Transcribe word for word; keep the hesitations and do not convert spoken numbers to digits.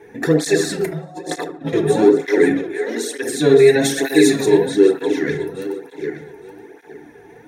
It consists of the Observatory and the Smithsonian Astrophysical Observatory.